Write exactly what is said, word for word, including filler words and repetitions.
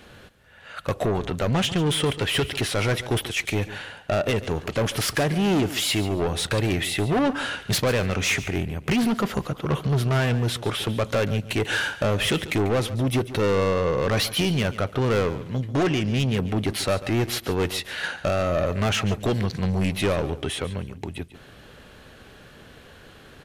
какого-то домашнего сорта, все-таки сажать косточки а, этого. Потому что, скорее всего, скорее всего, несмотря на расщепление признаков, о которых мы знаем из курса ботаники, а, все-таки у вас будет а, растение, которое ну, более-менее будет соответствовать а, нашему комнатному идеалу. То есть оно не будет